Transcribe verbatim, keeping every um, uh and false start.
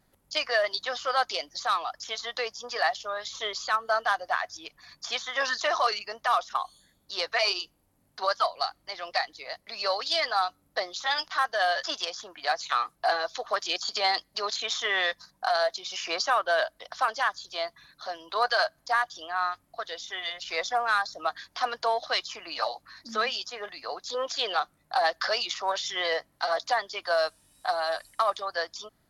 这个你就说到点子上了，其实对经济来说是相当大的打击，其实就是最后一根稻草也被夺走了那种感觉。旅游业呢本身它的季节性比较强，呃，复活节期间，尤其是呃，就是学校的放假期间，很多的家庭啊，或者是学生啊什么，他们都会去旅游，所以这个旅游经济呢，呃，可以说是呃占这个呃澳洲的经